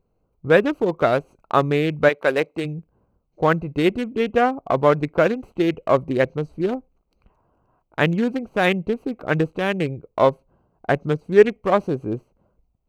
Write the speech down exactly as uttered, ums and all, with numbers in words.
Weather forecasts are made by collecting quantitative data about the current state of the atmosphere and using scientific understanding of atmospheric processes